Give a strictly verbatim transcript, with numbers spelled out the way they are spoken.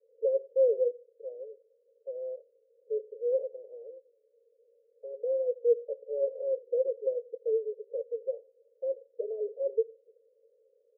So I pray waste of time, uh, first of all, on my hands, and then I put a pair of leather gloves over the top of that. And then I, I looked